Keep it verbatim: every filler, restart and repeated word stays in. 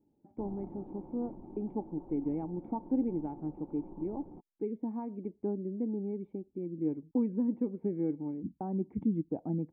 olmaya çalışması beni çok mutlu ediyor. Yani mutfakları beni zaten çok etkiliyor. Ve her gidip döndüğümde menüye bir şey ekleyebiliyorum. O yüzden çok seviyorum orayı. Yani küçücük bir anekdot